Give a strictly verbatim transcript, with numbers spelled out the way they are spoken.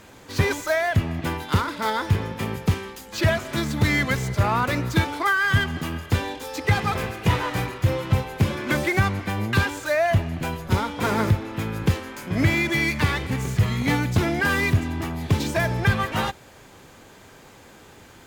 She said, uh-huh, just as we were starting to climb together, looking up, I said, uh-huh, maybe I could see you tonight. She said, never.